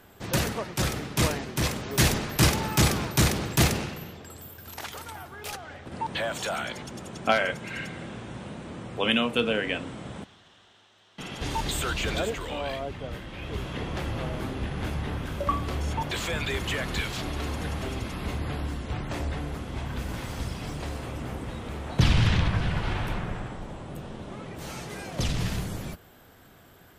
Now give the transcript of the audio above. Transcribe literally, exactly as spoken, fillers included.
Halftime. Alright. Let me know if they're there again. Search and destroy. Defend the objective.